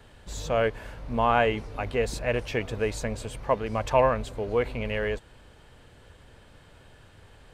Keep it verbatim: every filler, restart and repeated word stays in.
So my, I guess, attitude to these things is probably my tolerance for working in areas